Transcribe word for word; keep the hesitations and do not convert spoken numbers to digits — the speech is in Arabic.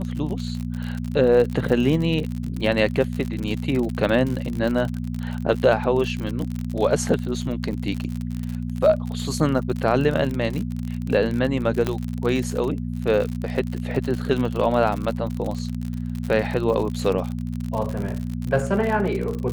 فلوس آه، تخليني يعني اكفي دنيتي، وكمان ان انا ابدا احوش منه، واسهل فلوس ممكن تيجي. فخصوصا انك بتتعلم الماني، الالماني مجاله كويس قوي في في حته في حته خدمه العملاء عامه في مصر، فهي حلوه قوي بصراحه. اه تمام. بس انا يعني كنت